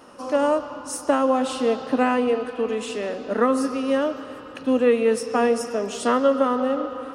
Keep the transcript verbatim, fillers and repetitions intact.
Polska stała się krajem, który się rozwija, który jest państwem szanowanym,